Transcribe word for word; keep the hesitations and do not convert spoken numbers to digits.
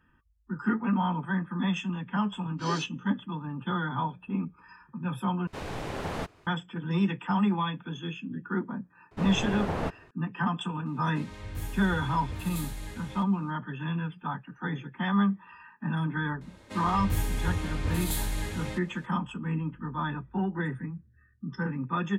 Recruitment model for information. The council endorsed and principal of the Interior Health Team of Northumberland to lead a countywide physician recruitment initiative, and the council invite Interior Health Team Northumberland representatives Doctor Fraser Cameron and Andrea Groff, executive lead, to the future council meeting to provide a full briefing, including budget